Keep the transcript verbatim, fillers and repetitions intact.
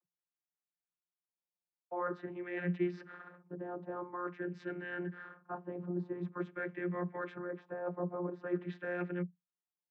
Arts and humanities, the downtown merchants, and then I think from the city's perspective, our Parks and Rec staff, our public safety staff, and